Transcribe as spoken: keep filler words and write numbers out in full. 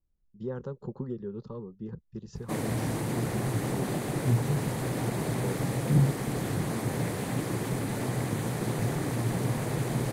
Bir yerden koku geliyordu, tamam mı? Bir, birisi havaya sıçrıyor. Hı hı. Orada